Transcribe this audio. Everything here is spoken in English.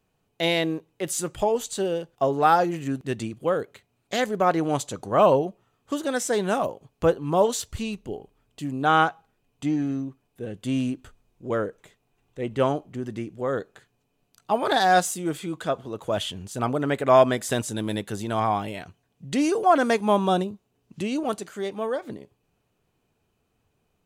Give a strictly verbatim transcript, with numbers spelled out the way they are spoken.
And it's supposed to allow you to do the deep work. Everybody wants to grow. Who's going to say no? But most people do not do the deep work. They don't do the deep work. I want to ask you a few couple of questions, and I'm going to make it all make sense in a minute because you know how I am. Do you want to make more money? Do you want to create more revenue?